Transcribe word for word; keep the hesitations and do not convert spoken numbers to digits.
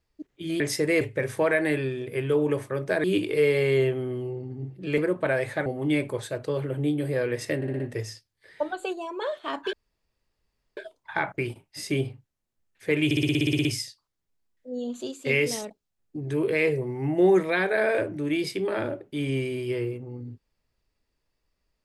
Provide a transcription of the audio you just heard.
y el cerebro perforan el, el lóbulo frontal y eh, el cerebro para dejar como muñecos a todos los niños y adolescentes. ¿Cómo se llama? Happy. Happy, sí, feliz. Sí, sí, sí, Es, claro. du- es muy rara, durísima y eh,